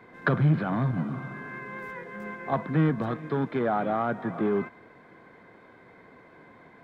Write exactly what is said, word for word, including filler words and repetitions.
कभी राम अपने भक्तों के आराध्य देव